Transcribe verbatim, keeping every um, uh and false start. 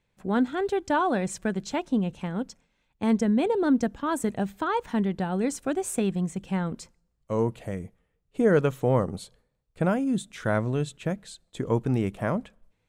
one hundred dollars for the checking account and a minimum deposit of five hundred dollars for the savings account. Okay, here are the forms. Can I use traveler's checks to open the account?